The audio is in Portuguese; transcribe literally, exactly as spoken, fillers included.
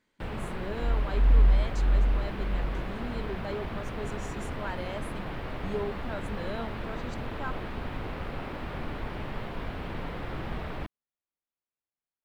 Visão, aí promete, mas não é bem aquilo, daí algumas coisas se esclarecem e outras não, então a gente tem que estar